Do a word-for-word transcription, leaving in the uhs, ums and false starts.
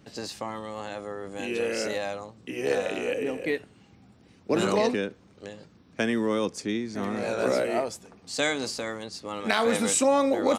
This farmer will have a revenge yeah. on Seattle. Yeah, uh, yeah, Milk yeah. it. What is it called? It. Yeah. Penny royalties on yeah, it. That's right. what I was thinking. Serve the Servants, one of my now, favorites. Now, is the song, what,